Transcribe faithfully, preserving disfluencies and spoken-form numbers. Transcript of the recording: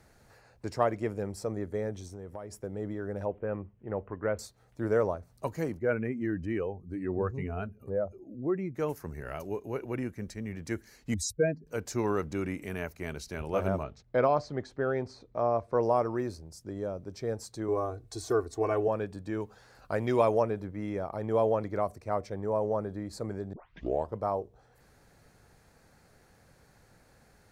to try to give them some of the advantages and the advice that maybe you're going to help them, you know, progress through their life. Okay, you've got an eight-year deal that you're working mm-hmm. on. Yeah. Where do you go from here? What, what, what do you continue to do? You spent a tour of duty in Afghanistan, eleven months. An awesome experience uh, for a lot of reasons. The uh, the chance to uh, to serve. It's what I wanted to do. I knew I wanted to be. Uh, I knew I wanted to get off the couch. I knew I wanted to be somebody that walk about.